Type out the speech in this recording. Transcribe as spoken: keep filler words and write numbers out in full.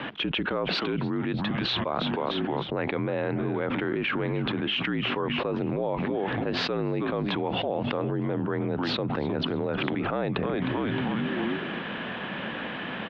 Chichikov stood rooted to the spot, like a man who, after issuing into the street for a pleasant walk, has suddenly come to a halt on remembering that something has been left behind him.